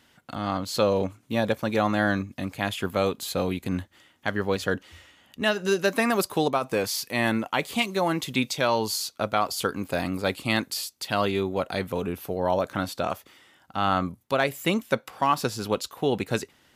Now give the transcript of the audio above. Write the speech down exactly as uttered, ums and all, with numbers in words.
Um, so yeah, definitely get on there and, and cast your vote so you can have your voice heard. Now, the, the thing that was cool about this, and I can't go into details about certain things. I can't tell you what I voted for, all that kind of stuff. Um, but I think the process is what's cool, because